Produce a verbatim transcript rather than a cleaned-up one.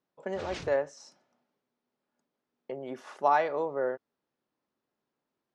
open it like this, and you fly over